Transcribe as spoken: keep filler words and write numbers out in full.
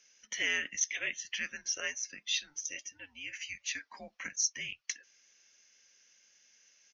Altair is character-driven science fiction set in a near-future corporate state.